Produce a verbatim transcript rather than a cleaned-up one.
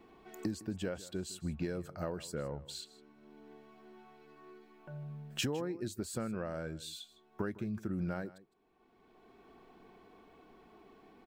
is the justice we give ourselves. Joy is the sunrise breaking through night.